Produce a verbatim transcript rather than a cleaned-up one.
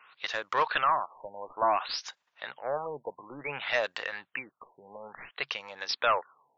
It had broken off and was lost, and only the bleeding head and beak remained sticking in his belt.